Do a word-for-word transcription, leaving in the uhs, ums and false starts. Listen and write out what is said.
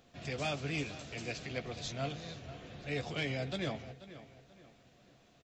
que va a abrir el desfile procesional. Eh, eh, Antonio.